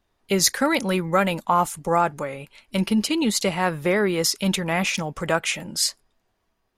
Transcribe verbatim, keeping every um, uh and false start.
is currently running off-Broadway and continues to have various international productions.